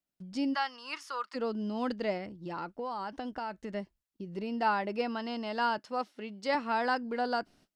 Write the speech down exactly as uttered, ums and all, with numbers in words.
ಫ್ರಿಜ್ಜಿಂದ ನೀರ್ ಸೋರ್ತಿರೋದ್ ನೋಡ್ದ್ರೆ ಯಾಕೋ ಆತಂಕ ಆಗ್ತಿದೆ. ಇದ್ರಿಂದ ಅಡ್ಗೆ ಮನೆ ನೆಲ ಅಥ್ವಾ ಫ್ರಿಜ್ಜೇ ಹಾಳಾಗ್ಬಿಡಲ್ಲ.